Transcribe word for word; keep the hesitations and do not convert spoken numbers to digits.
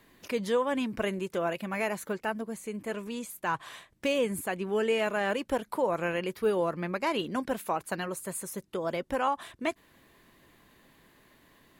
Che giovane imprenditore che magari ascoltando questa intervista pensa di voler ripercorrere le tue orme, magari non per forza nello stesso settore, però met-